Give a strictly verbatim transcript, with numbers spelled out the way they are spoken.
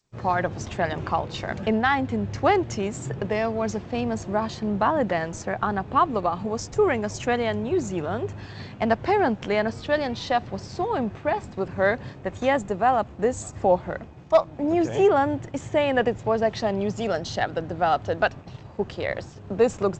part of Australian culture. In nineteen twenties, there was a famous Russian ballet dancer, Anna Pavlova, who was touring Australia and New Zealand, and apparently an Australian chef was so impressed with her that he has developed this for her. Well, New okay. Zealand is saying that it was actually a New Zealand chef that developed it, but who cares? This looks